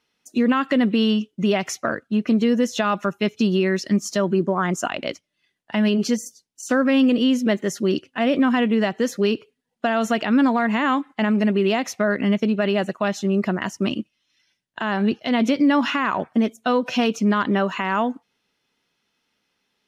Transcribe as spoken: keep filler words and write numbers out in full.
You're not going to be the expert. You can do this job for fifty years and still be blindsided. I mean, just surveying an easement this week. I didn't know how to do that this week, but I was like, I'm going to learn how, and I'm going to be the expert. And if anybody has a question, you can come ask me. Um, and I didn't know how, and it's okay to not know how.